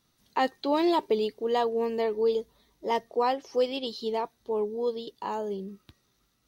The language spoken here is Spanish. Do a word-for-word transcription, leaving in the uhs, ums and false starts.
Actuó en la película Wonder Girl, la cual fue dirigida por Woody Allen.